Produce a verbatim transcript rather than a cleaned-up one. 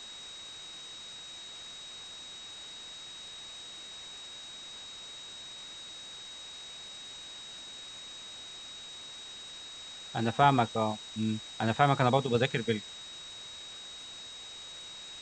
انا فاهمك اه. مم. انا فاهمك، انا برضو بذاكر